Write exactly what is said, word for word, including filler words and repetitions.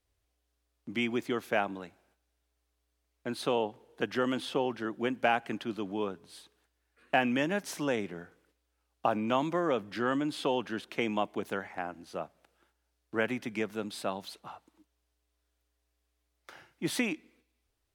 Be with your family. And so the German soldier went back into the woods. And minutes later, a number of German soldiers came up with their hands up, ready to give themselves up. You see,